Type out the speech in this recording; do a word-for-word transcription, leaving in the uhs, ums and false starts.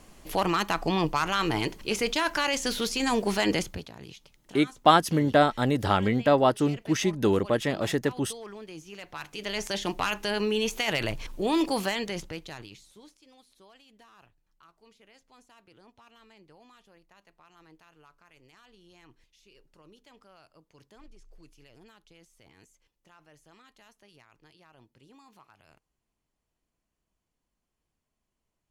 format acum în Parlament este cea care să susțină un guvern de specialiști. एक पाच मिनटां आनी धा मिनटां वाचून कुशीक दवरपाचें अशें तें पुस्तक. partidele să-și împartă ministerele. Un guvern de specialiști susținut solidar, acum și responsabil în Parlament de o majoritate parlamentară la care ne aliem și promitem că purtăm discuțiile în acest sens, traversăm această iarnă, iar în primăvară